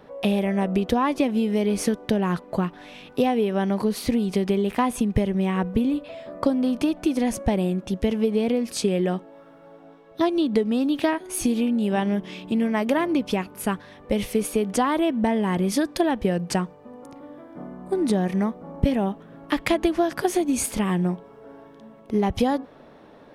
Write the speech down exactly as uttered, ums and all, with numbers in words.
Erano abituati a vivere sotto l'acqua e avevano costruito delle case impermeabili con dei tetti trasparenti per vedere il cielo. Ogni domenica si riunivano in una grande piazza per festeggiare e ballare sotto la pioggia. Un giorno, però, accadde qualcosa di strano. La pioggia